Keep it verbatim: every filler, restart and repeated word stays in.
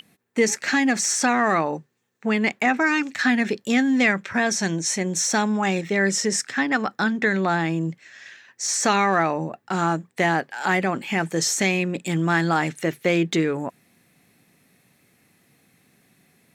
this kind of sorrow. Whenever I'm kind of in their presence in some way, there's this kind of underlying sorrow uh, that I don't have the same in my life that they do.